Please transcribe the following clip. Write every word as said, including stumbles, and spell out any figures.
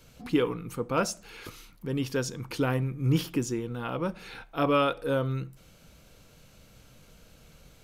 hier unten verpasst, wenn ich das im Kleinen nicht gesehen habe. Aber ähm,